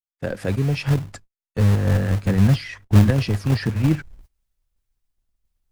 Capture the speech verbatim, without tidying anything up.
فجه مشهد آه كان الناس كلها شايفينه شرير